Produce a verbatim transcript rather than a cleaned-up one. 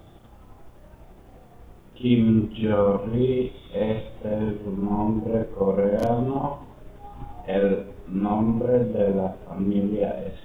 Kim Jong-il este un nombre coreano. El nombre de la familia es